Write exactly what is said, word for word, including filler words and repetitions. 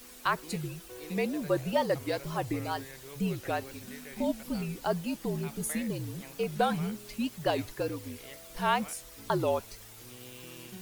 Actually ਮੈਨੂੰ ਵਧੀਆ ਲੱਗਿਆ ਤੁਹਾਡੇ ਨਾਲ ਡੀਲ ਕਰਕੇ। ਹੋਪਫੁਲੀ ਅੱਗੇ ਤੋਂ ਵੀ ਤੁਸੀਂ ਮੈਨੂੰ ਇਦਾਂ ਹੀ ਠੀਕ ਗਾਈਡ ਕਰੋਗੇ। Thanks a lot.